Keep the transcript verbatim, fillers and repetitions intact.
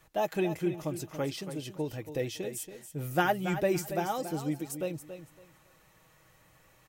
That could include consecrations, which are called hekdeshos, value-based vows, as we've explained.